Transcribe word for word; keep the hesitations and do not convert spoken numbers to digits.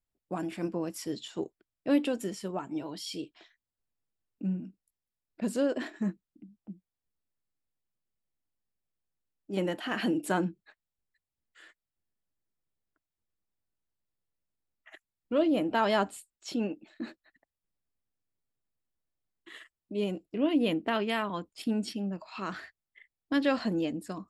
完全不会吃醋，因为就只是玩游戏。嗯，可是演的太很真，如果演到要亲演，如果演到要亲亲的话，那就很严重。